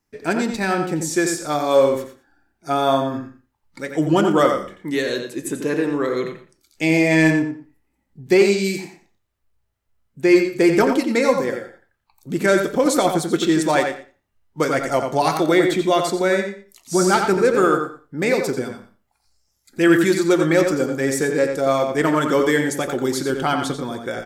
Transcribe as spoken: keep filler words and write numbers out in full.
Oniontown consists of um, like a one road. Yeah, it's a dead end road, and they they they don't get mail there because the post office, which is like but like a block away or two blocks away, will not deliver mail to them. They refuse to deliver mail to them. They said that uh, they don't want to go there and it's like a waste of their time or something like that.